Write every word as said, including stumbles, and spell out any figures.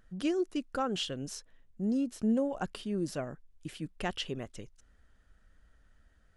Guilty conscience needs no accuser if you catch him at it.